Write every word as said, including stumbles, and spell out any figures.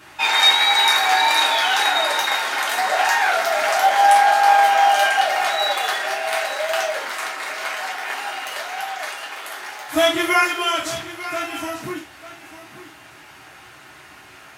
Thank you very much. Thank you for